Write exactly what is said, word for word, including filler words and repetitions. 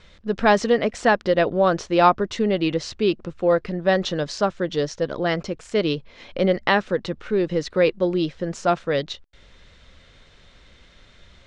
The president accepted at once the opportunity to speak before a convention of suffragists at Atlantic City in an effort to prove his great belief in suffrage.